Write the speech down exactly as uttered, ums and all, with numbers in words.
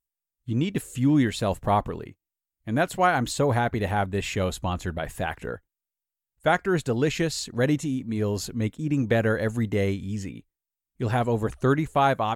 You need to fuel yourself properly. And that's why I'm so happy to have this show sponsored by Factor. Factor's delicious, ready-to-eat meals make eating better every day easy. You'll have over thirty-five options